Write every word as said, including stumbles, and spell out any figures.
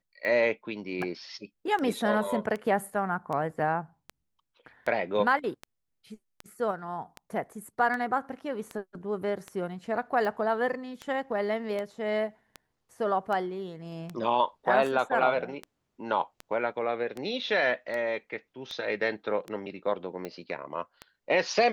E Ma quindi sì, io mi mi sono sono... sempre chiesta una cosa, Prego. ma lì ci sono, cioè ti sparano i baffi perché io ho visto due versioni, c'era quella con la vernice, quella invece solo a pallini. No, È la quella stessa con la roba? vernice... No, quella con la vernice è che tu sei dentro, non mi ricordo come si chiama. È sempre